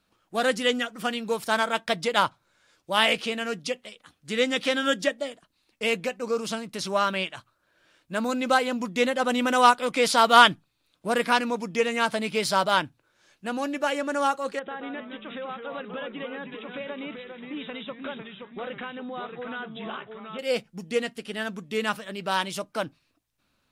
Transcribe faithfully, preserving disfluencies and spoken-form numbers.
warra jireenyaaf dhufaniin gooftaan har'a akka jedha waa'ee keenan hojjedheedha jireenya keenan hojjedheedha eeggadhu garuu sanittis waameedha. Namoonni baay'een buddeena dhabanii mana Waaqayyoo keessaa ba'an warri kaan immoo buddeena nyaatanii keessaa ba'an. Namoonni baay'ee mana Waaqayyoo keessaa taa'anii natti cufee Waaqayyoo balbala jireenya natti cufeedhaniif dhiisanii sokkan warri kaan immoo Waaqayyoo naaf jiraadha jedhee buddeenatti kennan buddeenaa fedhanii ba'anii sokkan.